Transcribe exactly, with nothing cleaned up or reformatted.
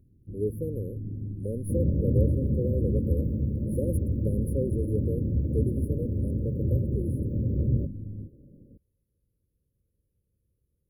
ৰোশনে মঞ্চত প্ৰদৰ্শন কৰাৰ লগতে জাষ্ট ডান্সৰ জৰিয়তে টেলিভিছনত আত্মপ্ৰকাশ কৰিছিল।